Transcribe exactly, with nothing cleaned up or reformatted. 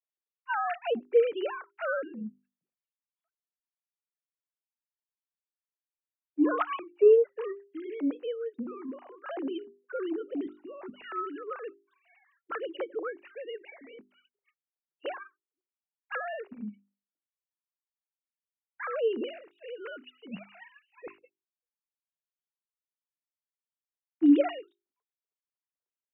No, I think it was normal. I mean, growing up in a small town, a lot of, a lot of kids worked for their parents. Yeah. Um, I guess we look. Yes.